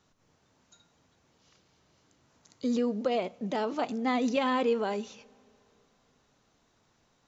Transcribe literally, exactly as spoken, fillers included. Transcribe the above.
любэ давай наяривай